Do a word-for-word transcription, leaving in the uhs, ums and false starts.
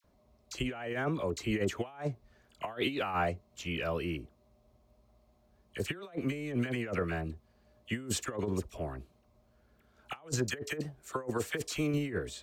T I M O T H Y R E I G L E. If you're like me and many other men, you've struggled with porn. I was addicted for over fifteen years,